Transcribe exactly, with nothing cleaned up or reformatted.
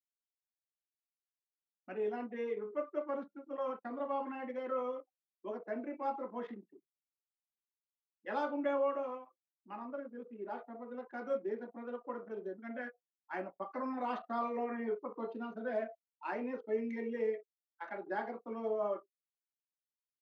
మరి ఇలాంటి విపత్త పరిస్థితుల్లో చంద్రబాబు నాయుడు గారు ఒక తండ్రి పాత్ర పోషించి ఎలాగుండేవాడో మనందరికీ తెలుసు. ఈ రాష్ట్ర ప్రజలకు కాదు, దేశ ప్రజలకు కూడా తెలుసు. ఎందుకంటే ఆయన పక్కనున్న రాష్ట్రాల్లోని విపత్తు వచ్చినా సరే ఆయనే స్వయంగా వెళ్ళి అక్కడ జాగ్రత్తలు